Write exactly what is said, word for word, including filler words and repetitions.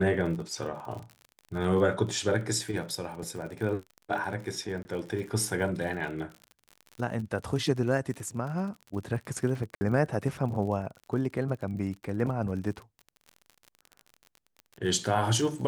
هي جامدة بصراحة. انا ما بقى كنتش بركز فيها بصراحة، بس بعد كده لا هركز فيها. انت قلت لي قصة جامدة يعني عنها. لا انت تخش دلوقتي تسمعها وتركز كده في الكلمات، هتفهم هو كل كلمة كان بيتكلمها عن والدته. ايش، تعال هشوف